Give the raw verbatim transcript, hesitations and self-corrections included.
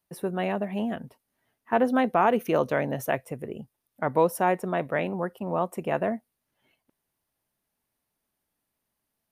this with my other hand? How does my body feel during this activity? Are both sides of my brain working well together?